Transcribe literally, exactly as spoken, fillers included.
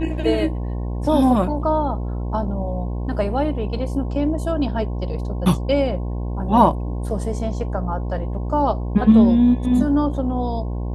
で、そう、そはい。こが、あの、なんかいわゆるイギリスの刑務所に入ってる人たちで、あの、あ、そう、精神疾患があったりとか、うーあと、普通ん。のその、